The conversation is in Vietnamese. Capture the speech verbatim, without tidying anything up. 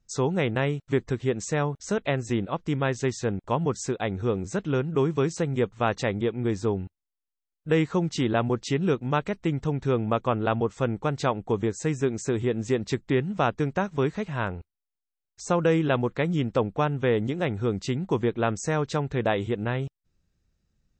Số ngày nay, việc thực hiện S E O, Search Engine Optimization, có một sự ảnh hưởng rất lớn đối với doanh nghiệp và trải nghiệm người dùng. Đây không chỉ là một chiến lược marketing thông thường mà còn là một phần quan trọng của việc xây dựng sự hiện diện trực tuyến và tương tác với khách hàng. Sau đây là một cái nhìn tổng quan về những ảnh hưởng chính của việc làm S E O trong thời đại hiện nay.